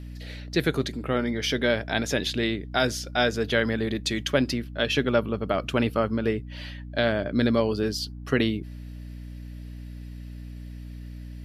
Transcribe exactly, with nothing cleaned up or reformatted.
difficulty controlling your sugar, and essentially, as as uh, Jeremy alluded to, twenty a sugar level of about twenty-five milli uh, millimoles is pretty